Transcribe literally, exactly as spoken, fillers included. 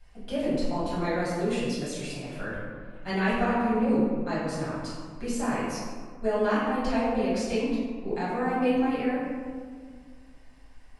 Given to alter my resolutions, Mister Sandford, and I thought you knew I was not. Besides, will not my title be extinct, whoever I make my heir?